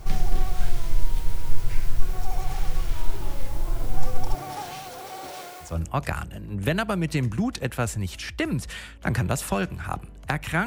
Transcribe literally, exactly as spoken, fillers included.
Organen. Wenn aber mit dem Blut etwas nicht stimmt, dann kann das Folgen haben. Erkrankt